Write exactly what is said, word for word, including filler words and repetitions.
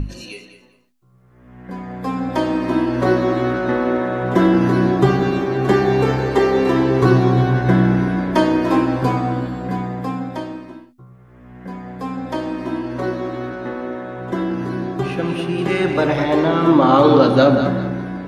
शमशीरे बरहना मांग अदब